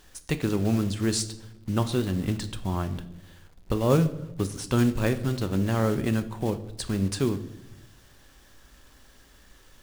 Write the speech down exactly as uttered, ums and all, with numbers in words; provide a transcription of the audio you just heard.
thick as a woman's wrist, knotted and intertwined. Below was the stone pavement of a narrow inner court between two